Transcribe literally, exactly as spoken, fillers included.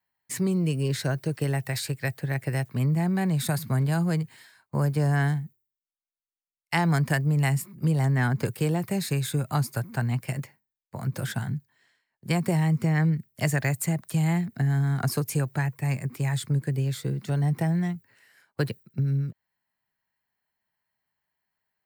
Ez mindig is a tökéletességre törekedett mindenben, és azt mondja, hogy, hogy elmondtad, mi, lesz, mi lenne a tökéletes, és ő azt adta neked pontosan. Ugye, tehát ez a receptje a szociopátiás működésű Jonathannek, hogy